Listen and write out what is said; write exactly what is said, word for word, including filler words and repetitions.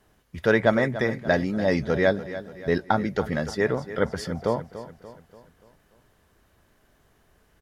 Históricamente, la línea editorial del ámbito financiero representó